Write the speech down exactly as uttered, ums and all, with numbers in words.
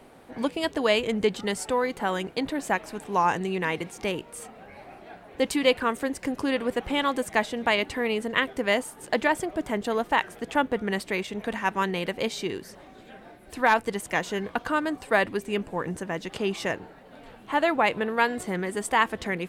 looking at the way Indigenous storytelling intersects with law in the United States. The two-day conference concluded with a panel discussion by attorneys and activists addressing potential effects the Trump administration could have on Native issues. Throughout the discussion, a common thread was the importance of education. Heather Whiteman runs H I M as a staff attorney